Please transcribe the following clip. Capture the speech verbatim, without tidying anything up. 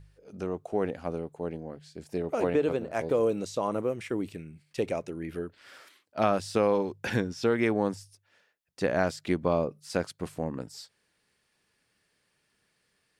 the recording, how the recording works. If they record a bit of an echo in the sauna, but I'm sure we can take out the reverb. Uh, so Sergey wants to ask you about sex performance.